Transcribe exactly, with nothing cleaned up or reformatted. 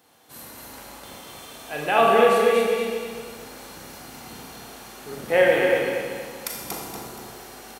And now here's preparing.